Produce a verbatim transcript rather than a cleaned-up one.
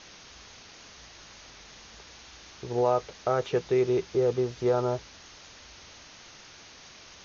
Влад а четыре и обезьяна.